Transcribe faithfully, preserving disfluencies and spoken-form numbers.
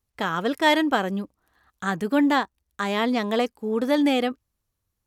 കാവൽക്കാരൻ പറഞ്ഞു, അതുകൊണ്ടാ അയാൾ ഞങ്ങളെ കൂടുതൽ നേരം